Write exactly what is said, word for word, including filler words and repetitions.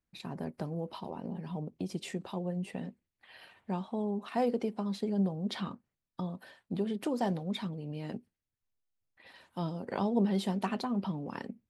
啥的，等我跑完了，然后我们一起去泡温泉。然后还有一个地方是一个农场，嗯，你就是住在农场里面，呃，然后我们很喜欢搭帐篷玩，